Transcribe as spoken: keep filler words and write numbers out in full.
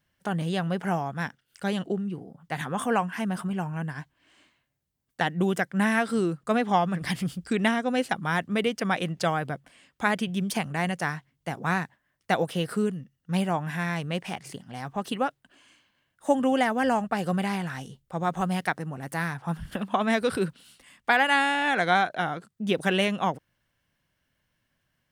ตอนนี้ยังไม่พร้อมอ่ะก็ยังอุ้มอยู่แต่ถามว่าเขาร้องไห้ไหมเขาไม่ร้องแล้วนะแต่ดูจากหน้าคือก็ไม่พร้อมเหมือนกันคือหน้าก็ไม่สามารถไม่ได้จะมาเอนจอยแบบพระอาทิตย์ยิ้มแฉ่งได้นะจ๊ะแต่ว่าแต่โอเคขึ้นไม่ร้องไห้ไม่แผดเสียงแล้วเพราะคิดว่าคงรู้แล้วว่าร้องไปก็ไม่ได้อะไรเพราะว่าพ่อแม่กลับไปหมดแล้วจ้าพ่อพ่อแม่ก็คือไปแล้วนะแล้วก็เหยียบคันเร่งออก